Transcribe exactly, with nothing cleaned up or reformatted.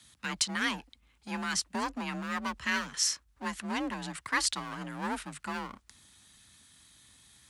But tonight you must build me a marble palace with windows of crystal and a roof of gold.